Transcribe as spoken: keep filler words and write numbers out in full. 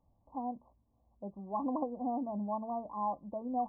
tent. It's one way in and one way out. They know